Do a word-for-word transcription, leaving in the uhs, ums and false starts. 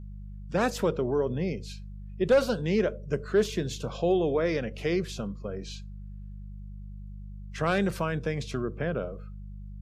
That's what the world needs. It doesn't need the Christians to hole away in a cave someplace, trying to find things to repent of.